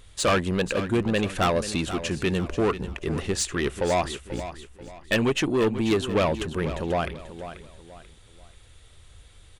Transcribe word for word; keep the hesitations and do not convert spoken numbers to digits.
this argument a good many fallacies which have been important in the history of philosophy, and which it will be as well to bring to light.